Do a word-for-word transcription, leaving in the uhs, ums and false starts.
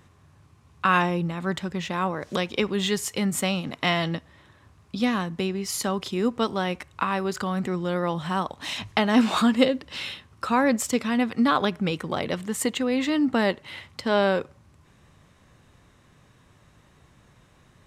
I never took a shower. Like, it was just insane. And yeah, baby's so cute, but like I was going through literal hell, and I wanted cards to kind of not like make light of the situation, but to